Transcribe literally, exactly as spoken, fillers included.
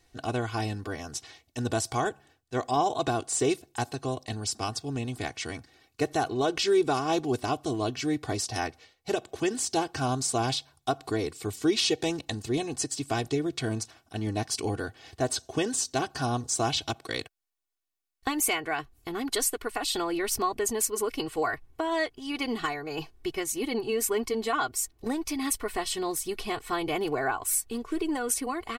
and other high-end brands. And the best part? They're all about safe, ethical, and responsible manufacturing. Get that luxury vibe without the luxury price tag. Hit up quince.com slash upgrade for free shipping and three sixty-five day returns on your next order. That's quince.com slash upgrade. I'm Sandra, and I'm just the professional your small business was looking for. But you didn't hire me because you didn't use LinkedIn Jobs. LinkedIn has professionals you can't find anywhere else, including those who aren't